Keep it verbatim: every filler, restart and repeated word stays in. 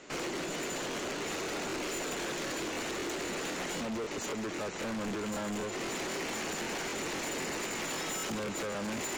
मंदिर को सब दिखाते हैं। मंदिर में हम लोग चढ़ाने